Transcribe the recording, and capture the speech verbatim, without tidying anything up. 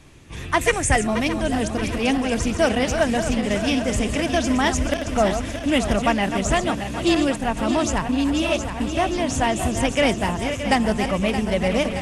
Hacemos al momento nuestros triángulos y torres con los ingredientes secretos más frescos, nuestro pan artesano y nuestra famosa, inexplicable salsa secreta, dando de comer y de beber